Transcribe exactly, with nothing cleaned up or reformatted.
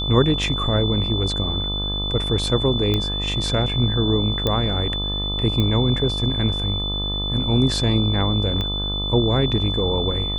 Nor did she cry when he was gone, but for several days she sat in her room dry-eyed, taking no interest in anything, and only saying now and then, "Oh, why did he go away?"